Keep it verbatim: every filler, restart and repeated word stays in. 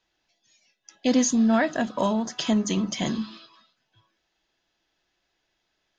It is north of Old Kensington.